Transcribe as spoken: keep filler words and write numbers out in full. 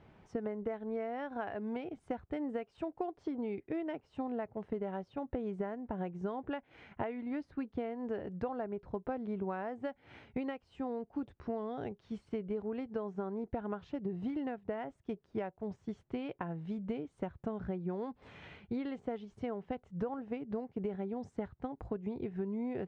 Semaine dernière, mais certaines actions continuent. Une action de la Confédération paysanne, par exemple, a eu lieu ce week-end dans la métropole lilloise. Une action coup de poing qui s'est déroulée dans un hypermarché de Villeneuve-d'Ascq et qui a consisté à vider certains rayons. Il s'agissait en fait d'enlever donc des rayons certains produits venus